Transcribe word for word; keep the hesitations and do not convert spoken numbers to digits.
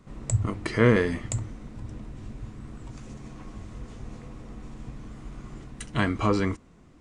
Okay. I'm pausing.